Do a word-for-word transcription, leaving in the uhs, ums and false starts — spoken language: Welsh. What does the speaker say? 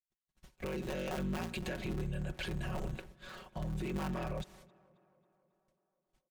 Roedd e yma gyda rhywun yn y prynhawn, ond ddim am aros.